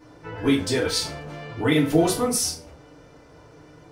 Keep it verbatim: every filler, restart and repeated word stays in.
We did it. Reinforcements?